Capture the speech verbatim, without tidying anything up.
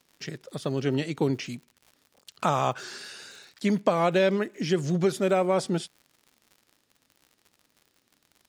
a samozřejmě i končí. A tím pádem, že vůbec nedává smysl